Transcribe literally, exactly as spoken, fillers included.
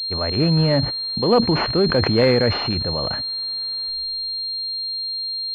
и варенья была пустой, как я и рассчитывала.